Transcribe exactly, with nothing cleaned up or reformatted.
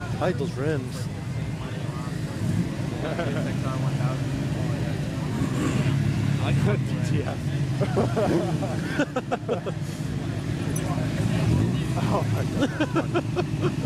Hide those rims. I got D T F. Oh my god.